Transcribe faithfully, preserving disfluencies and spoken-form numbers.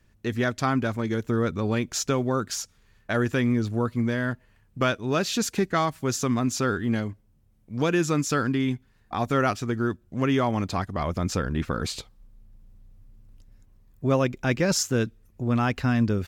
If you have time, definitely go through it. The link still works. Everything is working there. But let's just kick off with some uncertain, you know, what is uncertainty? I'll throw it out to the group. What do you all want to talk about with uncertainty first? Well, I, I guess that when I kind of